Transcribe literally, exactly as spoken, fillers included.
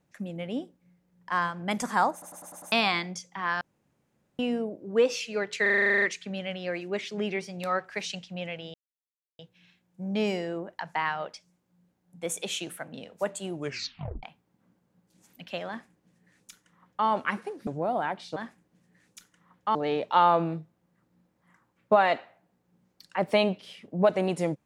community, um, mental health, and uh, you wish your church community or you wish leaders in your Christian community knew about this issue from you? What do you wish to say? Michaela? Um, I think, well, actually, um, but I think what they need to